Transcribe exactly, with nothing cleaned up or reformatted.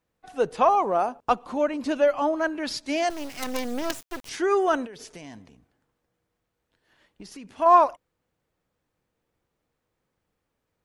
the Torah according to their own understanding, and they miss the true understanding. You see, Paul